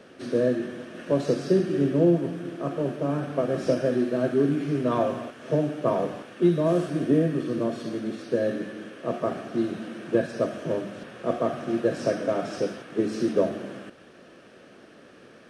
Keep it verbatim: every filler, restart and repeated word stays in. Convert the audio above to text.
possa sempre de novo apontar para essa realidade original, frontal. E nós vivemos o nosso ministério a partir desta fonte, a partir dessa graça, desse dom.